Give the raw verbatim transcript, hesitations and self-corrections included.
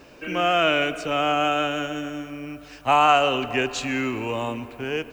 My time, I'll get you on paper.